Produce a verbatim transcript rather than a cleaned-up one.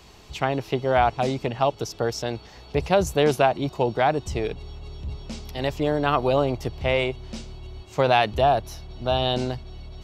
trying to figure out how you can help this person, because there's that equal gratitude. And if you're not willing to pay for that debt, then